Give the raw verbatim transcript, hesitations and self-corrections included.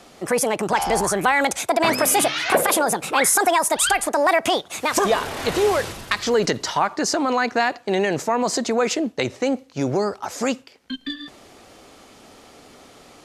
Increasingly complex business environment that demands precision, professionalism, and something else that starts with the letter P. Now, yeah, if you were actually to talk to someone like that in an informal situation, they think you were a freak.